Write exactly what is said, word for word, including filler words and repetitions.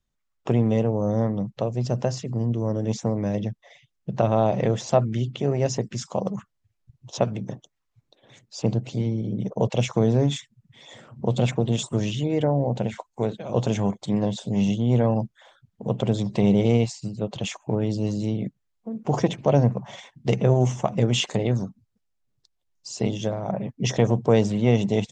primeiro ano, talvez até segundo ano do ensino médio, eu tava, eu sabia que eu ia ser psicólogo, sabia. Sendo que outras coisas, outras coisas surgiram, outras coisas, outras rotinas surgiram, outros interesses, outras coisas e porque, tipo, por exemplo, de- eu, fa- eu escrevo, seja, escrevo poesias desde